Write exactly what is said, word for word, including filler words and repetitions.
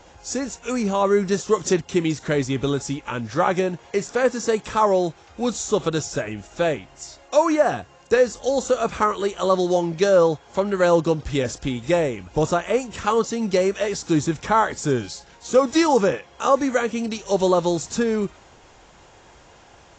Since Ueharu disrupted Kimi's crazy ability and dragon, it's fair to say Carol would suffer the same fate. Oh yeah, there's also apparently a level one girl from the Railgun P S P game, but I ain't counting game exclusive characters, so deal with it. I'll be ranking the other levels too,